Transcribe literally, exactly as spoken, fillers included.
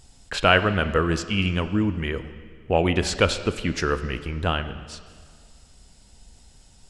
Next I remember is eating a rude meal while we discussed the future of making diamonds.